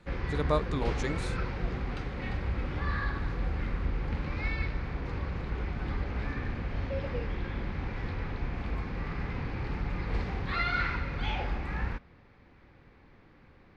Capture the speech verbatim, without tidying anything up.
Is it about the lodgings?